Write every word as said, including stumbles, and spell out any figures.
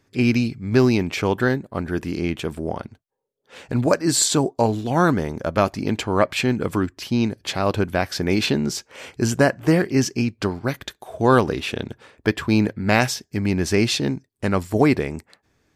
eighty million children under the age of one. And what is so alarming about the interruption of routine childhood vaccinations is that there is a direct correlation between mass immunization and avoiding